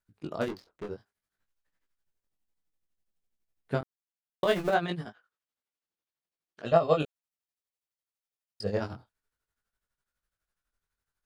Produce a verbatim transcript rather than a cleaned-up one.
الأيس كده. كان صايم بقى منها. لأ باقول لك زيها.